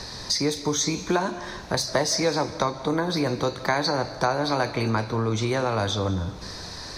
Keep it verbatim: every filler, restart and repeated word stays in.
Si és possible, espècies autòctones i en tot cas adaptades a la climatologia de la zona.